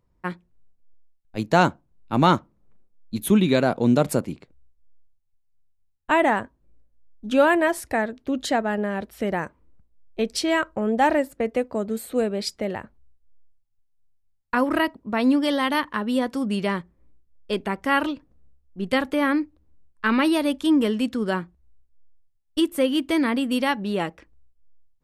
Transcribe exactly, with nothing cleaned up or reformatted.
Ah. Aita, ama, itzuli gara hondartzatik. Ara, joan azkar dutxa bana hartzera. Etxea hondarrez beteko duzue bestela. Aurrak bainugelara abiatu dira, eta Karl, bitartean, Amaiarekin gelditu da. Hitz egiten ari dira biak.